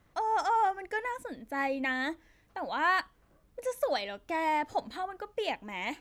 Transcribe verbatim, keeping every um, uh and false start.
เออเออมันก็น่าสนใจนะแต่ว่ามันจะสวยเหรอแกผมเผ้ามันก็เปียกไหม